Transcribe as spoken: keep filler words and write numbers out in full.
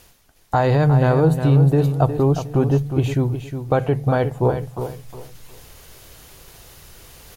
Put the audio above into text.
I have never seen this approach to this issue, but it might work.